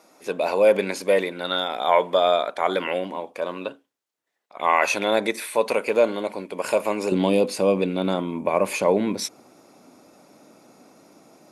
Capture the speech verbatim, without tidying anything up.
تبقى هواية بالنسبة لي ان انا اقعد بقى اتعلم عوم او الكلام ده. عشان انا جيت في فترة كده ان انا كنت بخاف انزل مية بسبب ان انا مبعرفش اعوم، بس